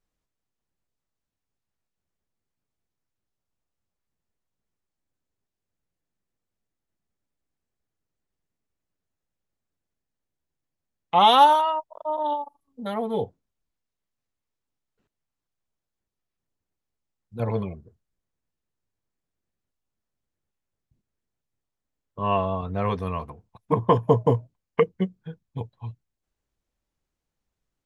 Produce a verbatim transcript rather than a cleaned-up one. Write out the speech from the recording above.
ああ、なるほど。なるほど。ああ、なるほど、なるほど。